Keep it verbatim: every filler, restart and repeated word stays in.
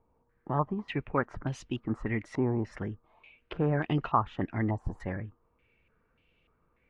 While these reports must be considered seriously, care and caution are necessary.